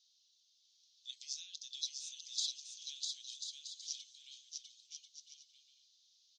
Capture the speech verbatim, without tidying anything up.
Les visages des deux enfants sont couverts d'une superbe couche de couleur rouge de couleur.